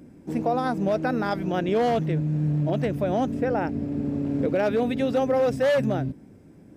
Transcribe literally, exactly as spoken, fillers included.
Assim, cola umas motos na nave, mano. E ontem, ontem, foi ontem, sei lá. Eu gravei um videozão pra vocês, mano.